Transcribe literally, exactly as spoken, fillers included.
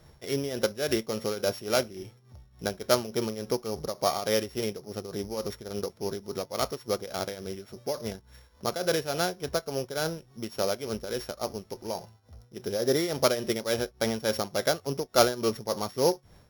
ini yang terjadi konsolidasi lagi, dan kita mungkin menyentuh ke beberapa area di sini dua puluh satu ribu atau sekitar dua puluh ribu delapan ratus sebagai area major supportnya. Maka dari sana kita kemungkinan bisa lagi mencari setup untuk long gitu ya. Jadi yang pada intinya pengen saya sampaikan, untuk kalian belum sempat masuk,